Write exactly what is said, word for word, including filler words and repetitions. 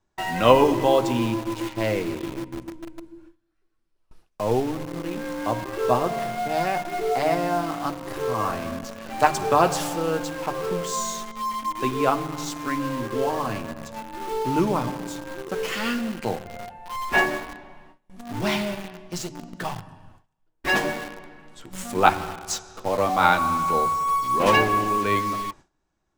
Nobody came. Only a bugbear air unkind, that Budford papoose, the young spring wind, blew out the candle. Where is it gone? To flat Coromandel, rolling